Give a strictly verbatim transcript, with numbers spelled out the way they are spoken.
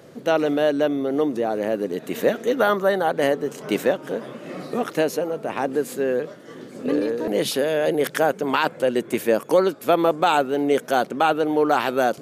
طالما لم نمضي على هذا الاتفاق، إذا أمضينا على هذا الاتفاق وقتها سنتحدث نقاط معطل الاتفاق. قلت فما بعض النقاط بعض الملاحظات